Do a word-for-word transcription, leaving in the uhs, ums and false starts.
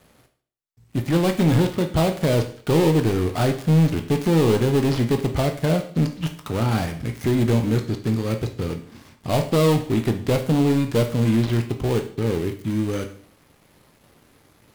If you're liking the Hillsborough podcast, go over to iTunes or Stitcher or whatever it is you get the podcast and subscribe. Make sure you don't miss a single episode. Also, we could definitely, definitely use your support. So if you uh,